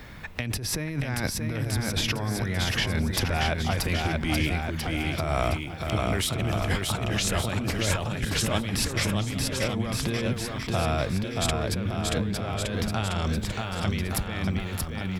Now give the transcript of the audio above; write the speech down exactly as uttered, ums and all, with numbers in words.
And to say that to say there has been a strong reaction to that, I think would be understatement. Underselling, underselling, underselling, erupted. I mean, it's been. I mean, it's been.